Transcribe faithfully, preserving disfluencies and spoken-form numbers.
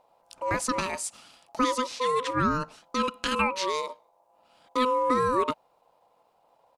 Muscle mass plays a huge role in energy, in mood,